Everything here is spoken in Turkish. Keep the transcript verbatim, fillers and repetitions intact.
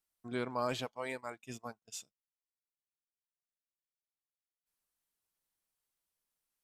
Biliyorum. A. Japonya Merkez Bankası.